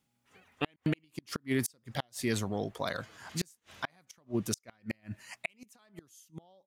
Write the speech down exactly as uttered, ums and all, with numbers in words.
and maybe contribute in some capacity as a role player. Just I have trouble with this guy, man. Anytime you're small